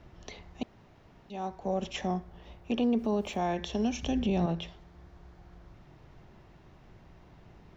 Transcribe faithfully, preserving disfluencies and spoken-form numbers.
Я корчу или не получается, ну что делать?